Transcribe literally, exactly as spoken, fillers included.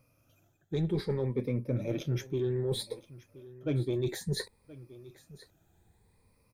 Wenn du schon unbedingt den Helden spielen musst, bring wenigstens